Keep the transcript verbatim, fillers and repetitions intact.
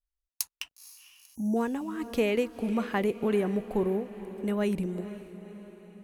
Mwana wa kerĩ kuma harĩ ũrĩa mũkũrũ nĩ Wairimũ.